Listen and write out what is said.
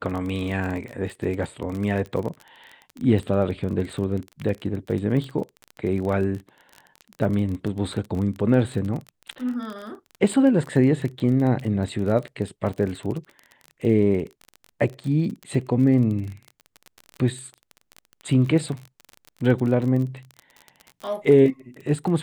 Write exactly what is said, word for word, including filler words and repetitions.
economía, este, gastronomía, de todo. Y está la región del sur del, de aquí del país de México, que igual también pues busca como imponerse, ¿no? Uh-huh. Eso de las quesadillas aquí en la, en la ciudad, que es parte del sur, eh, aquí se comen pues sin queso, regularmente. Ok. Eh, es como si